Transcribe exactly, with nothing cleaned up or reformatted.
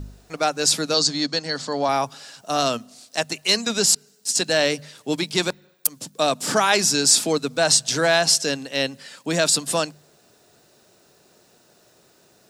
About this for those of you who've been here for a while. Um, at the end of this today, we'll be giving some uh, prizes for the best dressed, and, and we have some fun